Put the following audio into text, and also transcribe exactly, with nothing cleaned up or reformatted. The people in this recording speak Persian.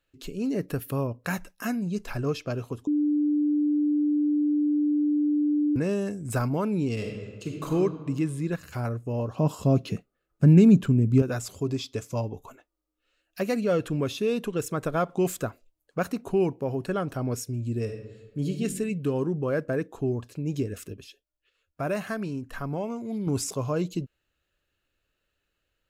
که این اتفاق قطعاً یه تلاش برای خودکشی نه زمانیه که کرد دیگه زیر خروارها خاکه و نمیتونه بیاد از خودش دفاع بکنه. اگر یادتون باشه تو قسمت قبل گفتم وقتی کرد با هتلم تماس میگیره میگه یه سری دارو باید برای کورتنی گرفته بشه. برای همین تمام اون نسخه هایی که